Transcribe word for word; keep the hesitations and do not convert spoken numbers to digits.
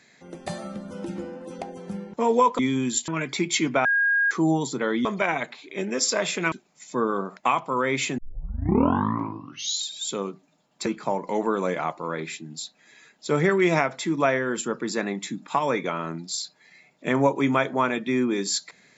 Well, welcome. Used. I want to teach you about tools that are used. Come back in this session for operations. So they called overlay operations. So here we have two layers representing two polygons, and what we might want to do is